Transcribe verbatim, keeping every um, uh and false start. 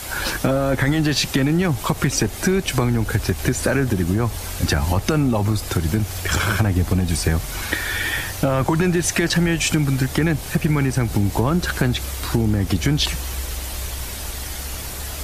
아, 강현재 씨께는요 커피 세트, 주방용 칼 세트, 쌀을 드리고요. 자, 어떤 러브 스토리든 편하게 보내주세요. 아, 골든디스크에 참여해주시는 분들께는 해피머니 상품권, 착한 식품의 기준